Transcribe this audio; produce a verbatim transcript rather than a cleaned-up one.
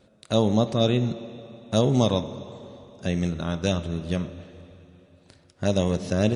أو مطر أو مرض، أي من الأعذار للجمع. هذا هو الثالث.